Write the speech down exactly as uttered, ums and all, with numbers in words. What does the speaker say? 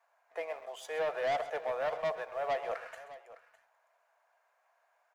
en el Museo de Arte Moderno de Nueva York.